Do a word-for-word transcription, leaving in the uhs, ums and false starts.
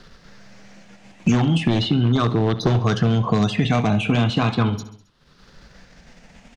溶血性尿多综合征和血小板数量下降